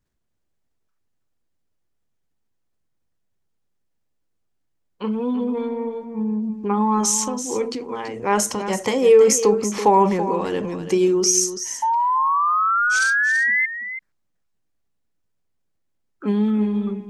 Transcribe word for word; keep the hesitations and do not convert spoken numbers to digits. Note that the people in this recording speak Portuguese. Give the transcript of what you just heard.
Hum, nossa, bom demais. Nossa, até eu estou com fome agora, meu Deus. Hum.